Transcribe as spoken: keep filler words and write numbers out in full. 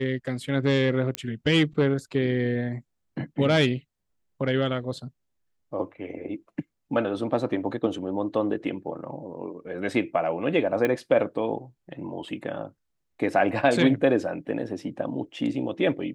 eh, canciones de Red Hot Chili Peppers, que por ahí, por ahí va la cosa. Ok. Bueno, eso es un pasatiempo que consume un montón de tiempo, ¿no? Es decir, para uno llegar a ser experto en música, que salga algo Sí, interesante, necesita muchísimo tiempo. Y